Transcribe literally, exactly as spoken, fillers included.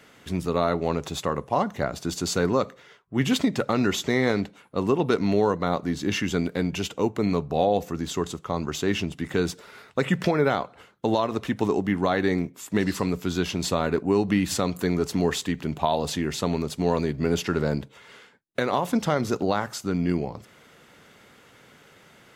reasons that I wanted to start a podcast is to say, look, we just need to understand a little bit more about these issues and, and just open the ball for these sorts of conversations. Because like you pointed out, a lot of the people that will be writing maybe from the physician side, it will be something that's more steeped in policy or someone that's more on the administrative end. And oftentimes it lacks the nuance.